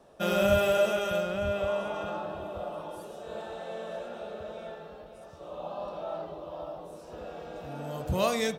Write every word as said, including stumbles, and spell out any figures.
پای